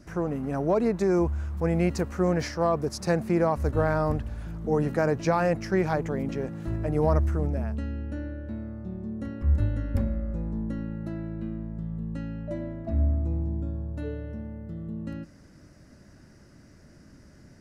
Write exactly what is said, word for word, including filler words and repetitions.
Pruning, you know, what do you do when you need to prune a shrub that's ten feet off the ground, or you've got a giant tree hydrangea and you want to prune that?